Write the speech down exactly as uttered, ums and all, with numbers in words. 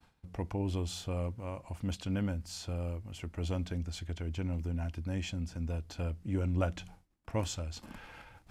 proposals uh, uh, of Mister Nimitz uh, was representing the Secretary General of the United Nations in that uh, U N-led process.